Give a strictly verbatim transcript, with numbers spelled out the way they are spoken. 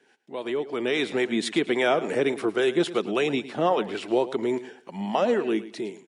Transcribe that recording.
Well, the Oakland A's may be skipping out and heading for Vegas, but Laney College is welcoming a minor league team.